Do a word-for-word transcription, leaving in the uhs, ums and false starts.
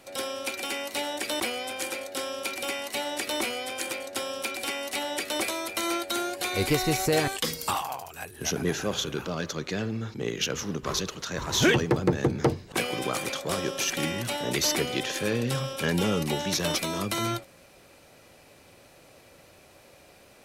Et qu'est-ce que c'est? Oh là là. Je m'efforce de paraître calme, mais j'avoue ne pas être très rassuré moi-même. Un couloir étroit et obscur, un escalier de fer, un homme au visage noble.